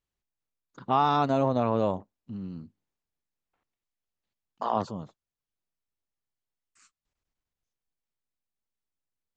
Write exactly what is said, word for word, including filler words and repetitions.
ああ、なるほど、なるほど。うん。ああ、そうなんです。